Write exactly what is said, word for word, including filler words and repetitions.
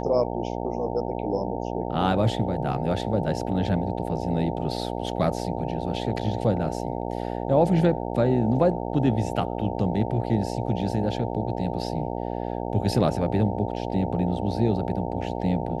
para os noventa quilômetros daqui. Ah, eu acho que vai dar. Eu acho que vai dar esse planejamento que eu tô fazendo aí pros, pros quatro, cinco dias. Eu acho que acredito que vai dar, sim. É óbvio que vai, vai, não vai poder visitar tudo também, porque cinco dias ainda acho que é pouco tempo, assim. Porque, sei lá, você vai perder um pouco de tempo ali nos museus, vai perder um pouco de tempo